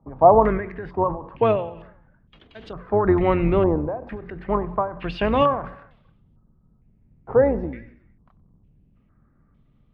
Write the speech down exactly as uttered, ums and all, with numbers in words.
If I want to make this level twelve, that's a forty-one million. That's with the twenty-five percent off. Crazy.